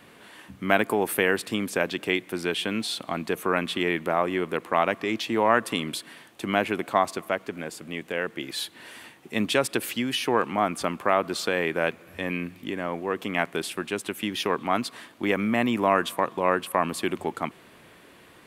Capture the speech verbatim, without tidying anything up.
Medical affairs teams educate physicians on differentiated value of their product. H E O R teams to measure the cost effectiveness of new therapies. In just a few short months, I'm proud to say that in you know working at this for just a few short months, we have many large large pharmaceutical companies